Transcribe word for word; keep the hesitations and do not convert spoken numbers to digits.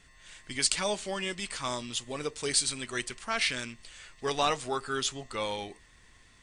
Because California becomes one of the places in the Great Depression where a lot of workers will go